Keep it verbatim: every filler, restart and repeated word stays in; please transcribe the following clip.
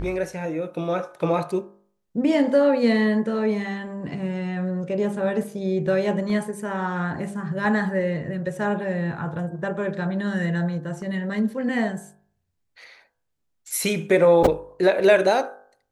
Bien, gracias a Dios. ¿Cómo vas, cómo vas tú? Bien, todo bien, todo bien. Em, quería saber si todavía tenías esa- esas ganas de, de empezar eh, a transitar por el camino de la meditación y el mindfulness. Sí, pero la, la verdad,